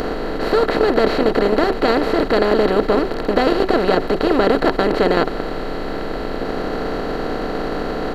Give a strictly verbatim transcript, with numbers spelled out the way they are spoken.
సూక్ష్మదర్శిని క్రింద క్యాన్సర్ కణాల రూపం దైహిక వ్యాప్తికి మరొక అంచనా.